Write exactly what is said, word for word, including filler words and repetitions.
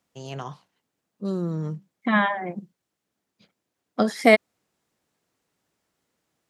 นี้เนาะ อืม ใช่ โอเค